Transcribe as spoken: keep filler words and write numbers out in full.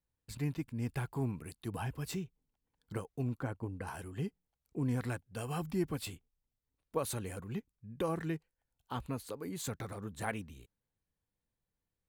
राजनीतिक नेताको मृत्यु भएपछि र उनका गुन्डाहरूले उनीहरूलाई दबाब दिएपछि पसलेहरूले डरले आफ्ना सबै सटरहरू झारिदिए।